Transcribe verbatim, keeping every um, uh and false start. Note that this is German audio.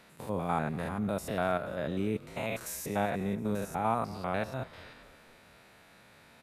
voran. Wir haben das ja erlebt, X ja in den U S A und so weiter.